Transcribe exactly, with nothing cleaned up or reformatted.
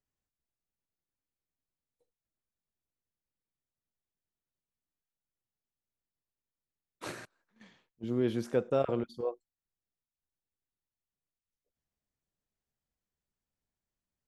Jouer jusqu'à tard le soir.